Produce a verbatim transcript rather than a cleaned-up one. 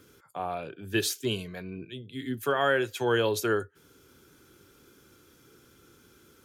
uh, this theme. And you, for our editorials, they're